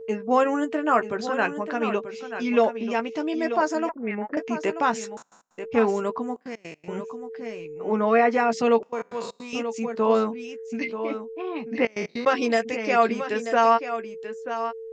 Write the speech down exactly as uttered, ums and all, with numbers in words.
es bueno un entrenador personal, Juan Camilo, y lo y a mí también me pasa lo mismo que a ti te pasa, que uno como que uno como que uno ve allá solo cuerpos fits y todo. De hecho, imagínate que ahorita estaba